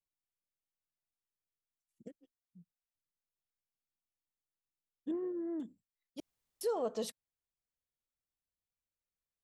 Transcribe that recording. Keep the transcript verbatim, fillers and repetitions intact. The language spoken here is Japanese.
うんうん。実は私、